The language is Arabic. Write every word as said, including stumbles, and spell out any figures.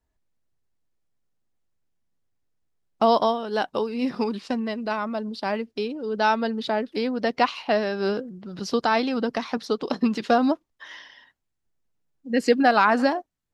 اه اه لا قوي. والفنان ده عمل مش عارف ايه، وده عمل مش عارف ايه، وده كح ب- بصوت عالي، وده كح بصوت انت فاهمة. ده سيبنا العزا.